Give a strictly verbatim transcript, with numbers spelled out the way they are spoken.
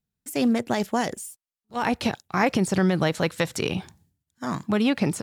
say midlife was? Well, I can I consider midlife like fifty. Oh. What do you consider?